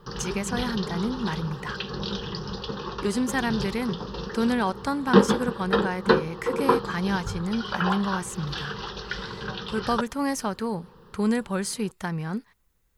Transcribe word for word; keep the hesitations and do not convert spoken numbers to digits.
직에 서야 한다는 말입니다. 요즘 사람들은 돈을 어떤 방식으로 버는가에 대해 크게 관여하지는 않는 것 같습니다. 불법을 통해서도 돈을 벌 수 있다면